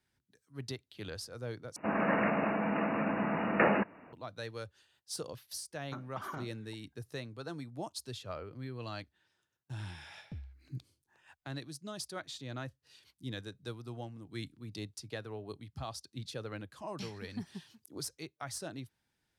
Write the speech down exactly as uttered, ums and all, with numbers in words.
ridiculous, although that's like they were sort of staying roughly in the, the thing. But then we watched the show and we were like, ah. And it was nice to actually, and I, you know, the the, the one that we, we did together or what we passed each other in a corridor in, it was, it, I certainly